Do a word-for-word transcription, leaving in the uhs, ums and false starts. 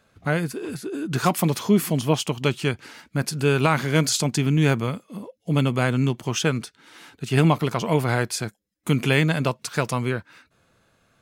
Maar het, het, de grap van dat groeifonds was toch dat je met de lage rentestand die we nu hebben, om en nabij de nul procent, dat je heel makkelijk als overheid kunt lenen. En dat geldt dan weer